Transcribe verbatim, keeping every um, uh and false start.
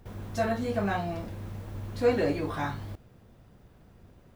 เจ้าหน้าที่กำลังช่วยเหลืออยู่ค่ะ